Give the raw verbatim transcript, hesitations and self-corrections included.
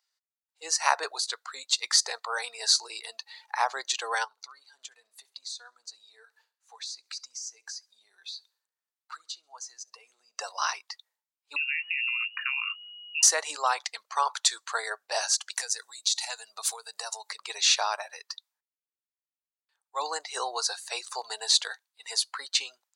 His habit was to preach extemporaneously and averaged around three hundred fifty sermons a year for sixty-six years. Preaching was his daily delight. He said he liked impromptu prayer best because it reached heaven before the devil could get a shot at it. Rowland Hill was a faithful minister in his preaching,